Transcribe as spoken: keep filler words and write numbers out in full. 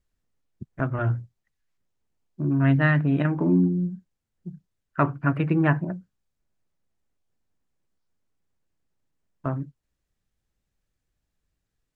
Dạ vâng. Ngoài ra thì em cũng học học cái tiếng Nhật nữa. Vâng.